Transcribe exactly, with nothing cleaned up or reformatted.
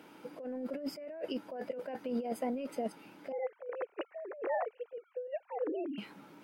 con un crucero y cuatro capillas anexas, características de la arquitectura armenia.